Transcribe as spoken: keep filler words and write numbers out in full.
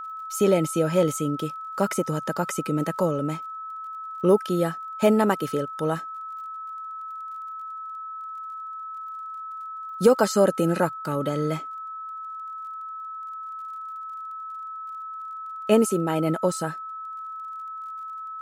Silensio Helsinki, kaksituhattakaksikymmentäkolme. Lukija Henna Mäki-Filppula. Joka sortin rakkaudelle. Ensimmäinen osa.